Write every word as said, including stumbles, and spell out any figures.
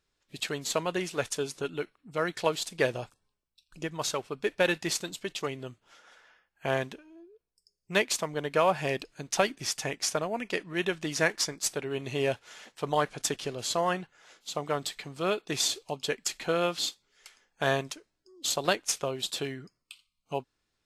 between some of these letters that look very close together, give myself a bit better distance between them. And next I'm going to go ahead and take this text, and I want to get rid of these accents that are in here for my particular sign. So I'm going to convert this object to curves and select those two